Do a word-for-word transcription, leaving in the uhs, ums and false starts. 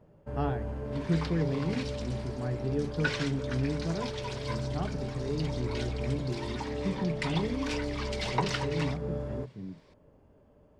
Hi, this is Corey Laney. This is my video coaching newsletter. And the topic of today's video is going to be two complaints or paying up attention.